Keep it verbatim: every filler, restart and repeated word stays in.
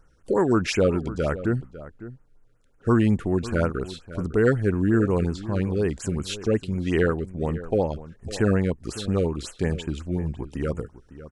"Forward!" shouted the doctor, hurrying towards Hatteras, for the bear had reared on his hind legs and was striking the air with one paw and tearing up the snow to stanch his wound with the other.